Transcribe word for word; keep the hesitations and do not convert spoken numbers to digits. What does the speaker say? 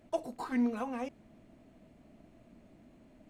ก็กูคืนมึงแล้วไง